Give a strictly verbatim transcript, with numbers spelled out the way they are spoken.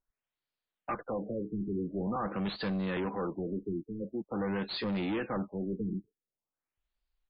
aktar parti tal-ġurnata mistennija joħorġu riżultati tal-elezzjonijiet għall-President.